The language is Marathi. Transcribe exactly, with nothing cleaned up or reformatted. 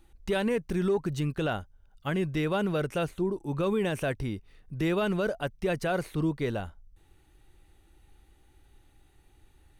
त्याने त्रिलोक जिंकला आणि देवांवरचा सूड उगविण्यासाठी देवांवर अत्याचार सुरू केला.